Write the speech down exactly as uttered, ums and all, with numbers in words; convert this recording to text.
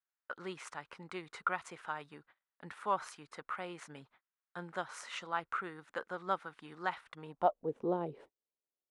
least I can do to gratify you, and force you to praise me, and thus shall I prove that the love of you left me but with life.